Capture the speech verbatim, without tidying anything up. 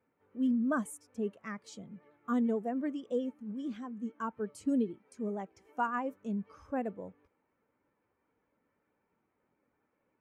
We must take action. On November the eighth, we have the opportunity to elect five incredible